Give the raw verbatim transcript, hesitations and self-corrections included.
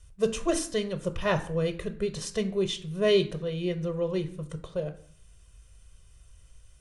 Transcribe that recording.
The twisting of the pathway could be distinguished vaguely in the relief of the cliff.